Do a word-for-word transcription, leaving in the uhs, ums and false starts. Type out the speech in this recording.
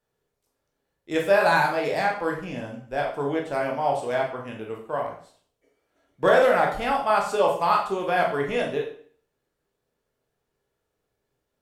if that I may apprehend that for which I am also apprehended of Christ. Brethren, I count myself not to have apprehended,